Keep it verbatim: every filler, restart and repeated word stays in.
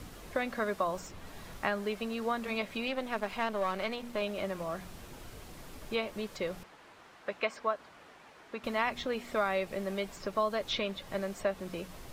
throwing curveballs, and leaving you wondering if you even have a handle on anything anymore. Yeah, me too. But guess what? We can actually thrive in the midst of all that change and uncertainty,